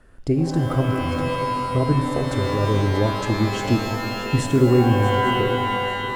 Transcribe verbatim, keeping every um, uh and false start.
Dazed and confounded, Robin faltered rather than walked to reach Duke, who stood awaiting him with her.